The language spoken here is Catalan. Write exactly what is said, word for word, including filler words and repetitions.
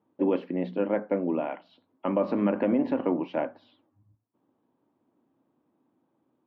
Dues finestres rectangulars, amb els emmarcaments arrebossats.